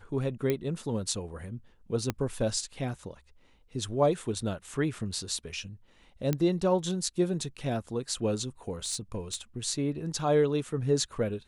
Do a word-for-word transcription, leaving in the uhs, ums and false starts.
who had great influence over him, was a professed Catholic. His wife was not free from suspicion, and the indulgence given to Catholics was, of course, supposed to proceed entirely from his credit